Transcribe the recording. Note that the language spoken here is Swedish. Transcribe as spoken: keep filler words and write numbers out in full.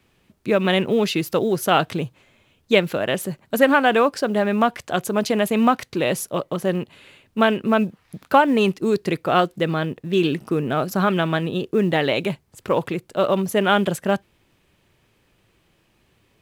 gör man en oschysst och osaklig jämförelse. Och sen handlar det också om det här med makt, alltså man känner sig maktlös och, och sen man, man kan inte uttrycka allt det man vill kunna och så hamnar man i underläge språkligt. Och om sen andra skrattar